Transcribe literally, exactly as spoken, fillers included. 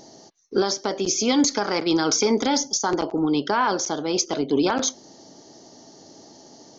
Les peticions que rebin els centres s'han de comunicar als serveis territorials.